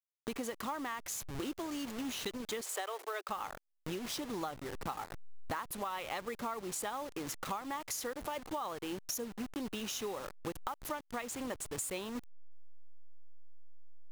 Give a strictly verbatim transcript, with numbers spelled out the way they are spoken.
Because at CarMax, we believe you shouldn't just settle for a car. You should love your car. That's why every car we sell is CarMax certified quality, so you can be sure with upfront pricing that's the same